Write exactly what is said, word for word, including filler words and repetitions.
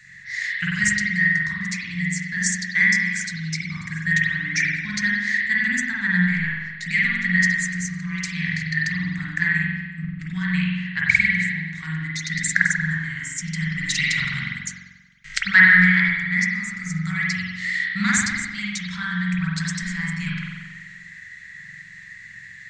requesting that the committee in its first and next meeting of the third parliamentary quarter that Minister Manamela, together with the National Skills Authority and Dr. Ubangani Mngwane, appear before Parliament to discuss Manamela's seat administrator appointment. Manamela and the National Skills Authority must explain to Parliament what justifies the appointment.